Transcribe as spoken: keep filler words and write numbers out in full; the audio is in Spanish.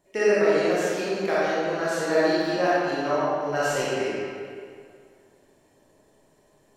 El aceite de ballena es químicamente una cera líquida y no un aceite.